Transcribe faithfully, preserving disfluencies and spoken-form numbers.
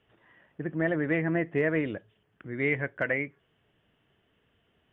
இதுக்கு மேலே விவேகமே தேவையில்லை. விவேக கடை